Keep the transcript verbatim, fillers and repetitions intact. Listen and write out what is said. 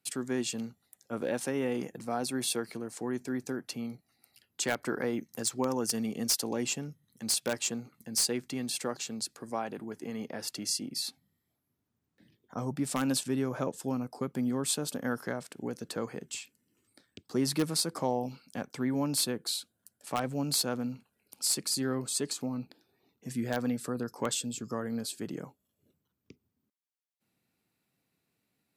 revision of F A A Advisory Circular forty-three thirteen, Chapter eight, as well as any installation, inspection, and safety instructions provided with any S T Cs. I hope you find this video helpful in equipping your Cessna aircraft with a tow hitch. Please give us a call at three one six, five one seven, six zero six one if you have any further questions regarding this video.